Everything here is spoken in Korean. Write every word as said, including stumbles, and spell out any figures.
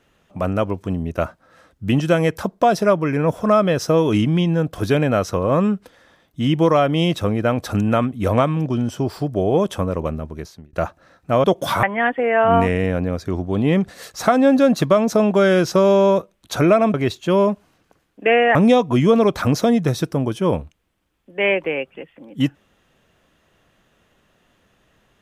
만나볼 분입니다. 민주당의 텃밭이라 불리는 호남에서 의미 있는 도전에 나선 이보람이 정의당 전남 영암군수 후보 전화로 만나보겠습니다. 나와 또 과... 안녕하세요. 네, 안녕하세요 후보님. 사 년 전 지방선거에서 전라남 계시죠? 네. 광역 의원으로 당선이 되셨던 거죠? 네, 네, 그랬습니다. 이...